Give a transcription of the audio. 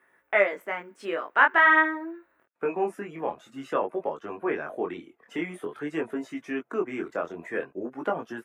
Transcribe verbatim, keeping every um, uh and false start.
二三九八八。本公司以往之绩效不保证未来获利，且与所推荐分析之个别有价证券无不当之